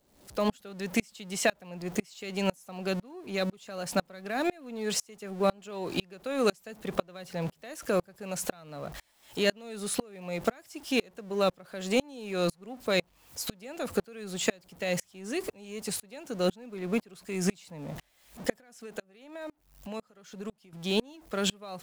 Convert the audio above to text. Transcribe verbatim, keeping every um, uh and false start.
в том, что в две тысячи десятом и две тысячи одиннадцатом году я обучалась на программе в университете в Гуанчжоу и готовилась стать преподавателем китайского как иностранного. И одно из условий моей практики – это было прохождение ее с группой студентов, которые изучают китайский язык, и эти студенты должны были быть русскоязычными. Как раз в это время мой хороший друг Евгений проживал в